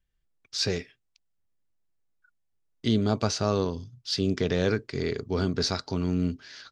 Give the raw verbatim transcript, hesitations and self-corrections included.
Sí. Y me ha pasado sin querer que vos empezás con un,